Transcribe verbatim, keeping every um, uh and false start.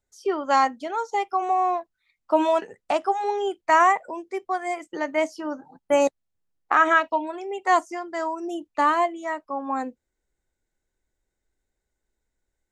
ciudad, yo no sé cómo, como, es como un, ita- un tipo de, de ciudad, de, ajá, como una imitación de una Italia, como